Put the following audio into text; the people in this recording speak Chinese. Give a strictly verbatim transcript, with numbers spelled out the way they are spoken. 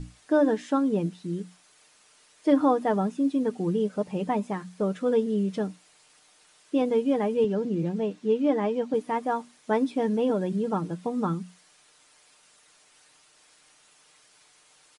割了双眼皮。最后在王新军的鼓励和陪伴下，走出了抑郁症，变得越来越有女人味，也越来越会撒娇，完全没有了以往的锋芒。